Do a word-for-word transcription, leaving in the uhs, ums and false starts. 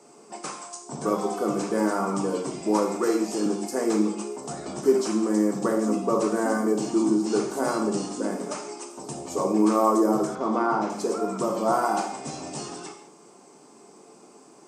Brother coming down, the boy Ray's Entertainment, Picture Man, bringing the brother down there to do this little comedy thing. So I want all y'all to come out and check the brother out.